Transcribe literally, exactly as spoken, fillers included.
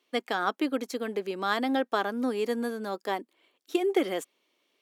കാപ്പി കുടിച്ചുകൊണ്ട് വിമാനങ്ങൾ പറന്നുയരുന്നത് നോക്കാൻ എന്ത് രസം!